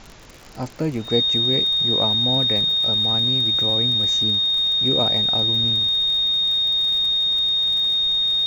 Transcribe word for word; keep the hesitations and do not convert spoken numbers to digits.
after you graduate you are more than A money withdrawing machine you are an alumni